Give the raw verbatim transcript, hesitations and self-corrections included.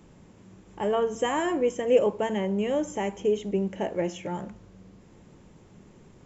Alonza recently opened a new Saltish Beancurd restaurant